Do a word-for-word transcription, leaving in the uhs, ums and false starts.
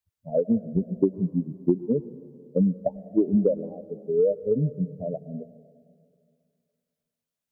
zeigen, sie wissen dieses Bildnis und was wir in der Lage wären, im Falle eines